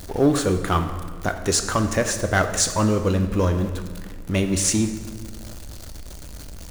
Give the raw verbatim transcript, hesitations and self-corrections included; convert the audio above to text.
will also come that this contest about dishonourable employment may receive